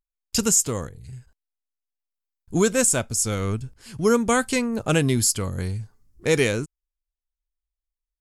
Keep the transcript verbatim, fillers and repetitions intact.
to the story. With this episode, we're embarking on a new story. It is